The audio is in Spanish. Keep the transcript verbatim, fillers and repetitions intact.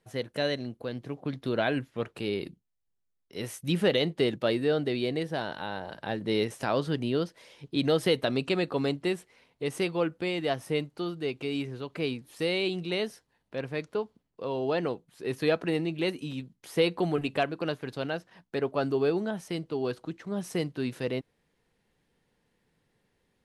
acerca del encuentro cultural, porque es diferente el país de donde vienes a, a- al de Estados Unidos. Y no sé, también que me comentes ese golpe de acentos de que dices, ok, sé inglés, perfecto. O bueno, estoy aprendiendo inglés y sé comunicarme con las personas, pero cuando veo un acento o escucho un acento diferente,